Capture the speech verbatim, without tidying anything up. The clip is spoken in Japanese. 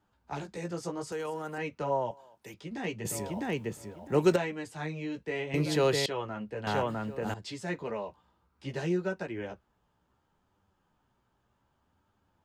ある程度その素養がないとできないですよ。できないですよ。六代目三遊亭圓生師匠なんてな、なんてな小さい頃義太夫語りをやって